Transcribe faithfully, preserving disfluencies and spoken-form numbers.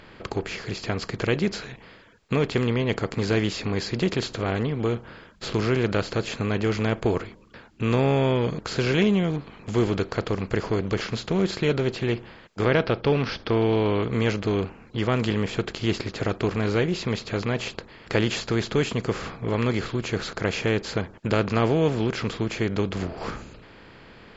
к общехристианской традиции, но, тем не менее, как независимые свидетельства, они бы служили достаточно надежной опорой. Но, к сожалению, выводы, к которым приходит большинство исследователей, говорят о том, что между Евангелиями все-таки есть литературная зависимость, а значит, количество источников во многих случаях сокращается до одного, в лучшем случае до двух.